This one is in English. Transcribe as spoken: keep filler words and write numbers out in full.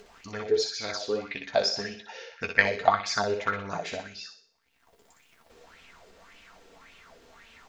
later successfully contested the Bangkok senatorial elections.